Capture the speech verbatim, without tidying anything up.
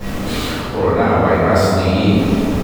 โคโรนาไวรัสนี้